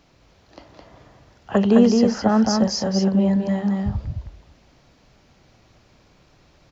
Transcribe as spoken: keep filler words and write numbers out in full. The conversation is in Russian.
алиса франция современная